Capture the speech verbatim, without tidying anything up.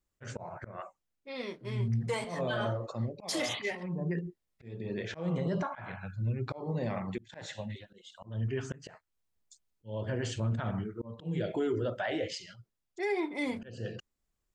爽，是吧？嗯嗯，嗯，对，到呃，了可能到确实，了稍微年纪，对对对，稍微年纪大一点的，可能是高中那样，我就不太喜欢这些类型，我感觉这很假。我开始喜欢看，比如说东野圭吾的《白夜行》啊，嗯嗯。这些